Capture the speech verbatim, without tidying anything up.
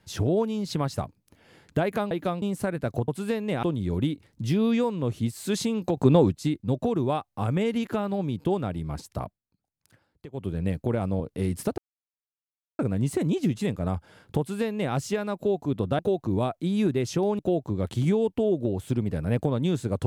承認しました。大韓が解任された突然ね後によりじゅうよんの必須申告のうち残るはアメリカのみとなりました。ってことでね、これあの、えー、いつだったかな、にせんにじゅういちねんかな、突然ねアシアナ航空と大航空は イーユー で承認航空が企業統合するみたいなね、このニュースが